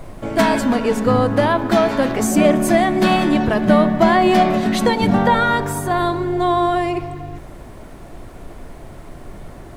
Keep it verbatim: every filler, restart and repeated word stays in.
Мы из года в год, только сердце мне не про то поет, что не так со мной.